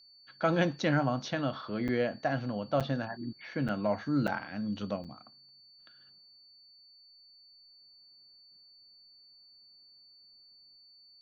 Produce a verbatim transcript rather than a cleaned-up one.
刚跟健身房签了合约，但是呢，我到现在还没去呢，老是懒，你知道吗？